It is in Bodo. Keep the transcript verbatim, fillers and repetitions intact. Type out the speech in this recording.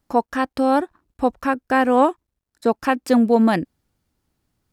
खखाथर फफखागगार' जखादजोंबमोन।